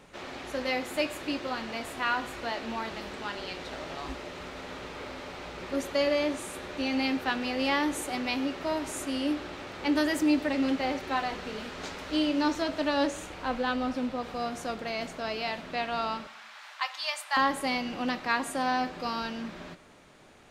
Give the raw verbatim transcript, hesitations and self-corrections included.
So there are six people in this house, but more than twenty in total. ¿Ustedes tienen familias en México? Sí. Entonces mi pregunta es para ti. Y nosotros hablamos un poco sobre esto ayer, pero aquí estás en una casa con